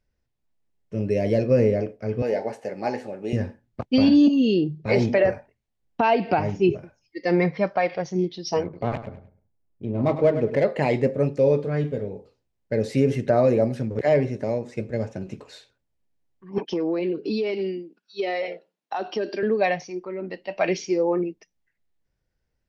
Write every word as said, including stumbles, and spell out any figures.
donde hay algo de, al- algo de aguas termales, se me olvida. Pa, Sí, espera, Paipa, Paipa, sí, Paipa, sí, sí, yo también fui a Paipa hace muchos años. Paipa. Y no me acuerdo, creo que hay de pronto otros ahí, pero, pero sí he visitado, digamos, en Boyacá he visitado siempre bastanticos. Ay, qué bueno. ¿Y en, y a, a qué otro lugar así en Colombia te ha parecido bonito?